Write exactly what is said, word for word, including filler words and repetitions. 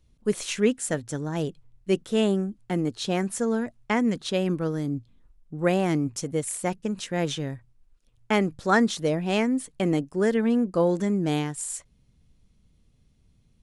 With shrieks of delight, the king and the chancellor and the chamberlain ran to this second treasure and plunged their hands in the glittering golden mass.